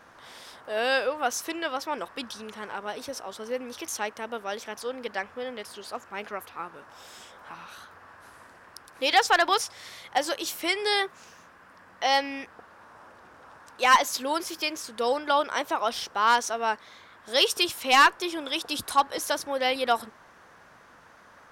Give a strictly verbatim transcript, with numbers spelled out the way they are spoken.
äh, irgendwas finde, was man noch bedienen kann, aber ich es aus Versehen nicht gezeigt habe, weil ich gerade so einen Gedanken bin und jetzt Lust auf Minecraft habe. Ach. Nee, das war der Bus. Also ich finde, ähm, ja, es lohnt sich, den zu downloaden, einfach aus Spaß, aber richtig fertig und richtig top ist das Modell jedoch